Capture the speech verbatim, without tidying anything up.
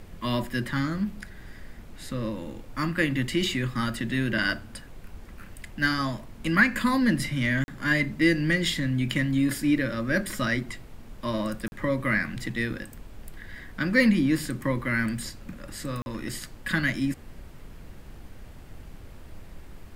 of the time. So I'm going to teach you how to do that. Now, in my comments here, I did mention you can use either a website or the program to do it. I'm going to use the programs, so it's kind of easy.